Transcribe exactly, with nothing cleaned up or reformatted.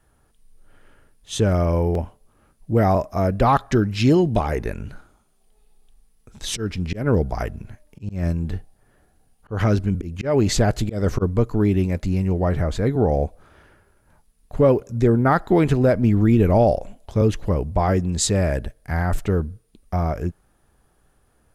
So, well, uh, Doctor Jill Biden, Surgeon General Biden, and her husband, Big Joey, sat together for a book reading at the annual White House Egg Roll. Quote, "They're not going to let me read at all," close quote, Biden said after uh,